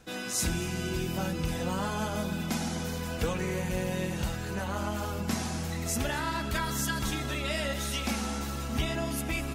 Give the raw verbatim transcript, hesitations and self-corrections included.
Sývanie lám dolieha k nám, z mráka sa či brieždi nerozbitý